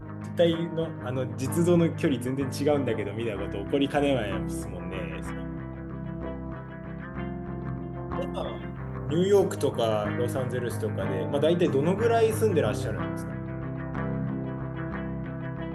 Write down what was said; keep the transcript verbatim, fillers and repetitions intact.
実態のあの実像の距離全然違うんだけどみたいなこと起こりかねないですもんね。ニューヨークとかロサンゼルスとかで、まあ、大体どのぐらい住んでらっしゃるんですか？